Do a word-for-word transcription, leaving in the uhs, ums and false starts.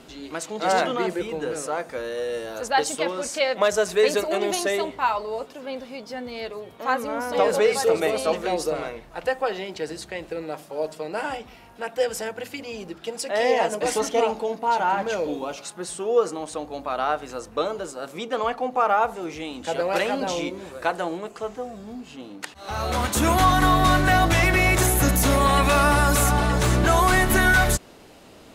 De... Mas com tudo ah, na vida, saca? É, Vocês acham pessoas... que é porque... Mas às vezes eu, eu não sei... Um vem de São Paulo, o outro vem do Rio de Janeiro, fazem ah, um sonho... Talvez também, talvez também. Até com a gente, às vezes fica entrando na foto, falando, ai, Natan, você é meu preferido, porque não sei o é, que... É, as pessoas querem comparar, tipo, tipo, acho que as pessoas não são comparáveis, as bandas, a vida não é comparável, gente. Cada um Aprende, é cada um, cada um é cada um, gente.